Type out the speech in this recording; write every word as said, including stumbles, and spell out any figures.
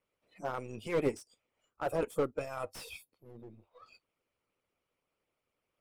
Um, here it is. I've had it for about